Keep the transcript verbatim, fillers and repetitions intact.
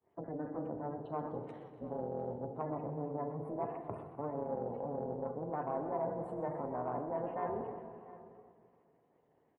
Tener en cuenta, te ha dicho antes, de España, que es muy magnífica, pues eh, lo que es la bahía de Algeciras con la bahía de Cádiz,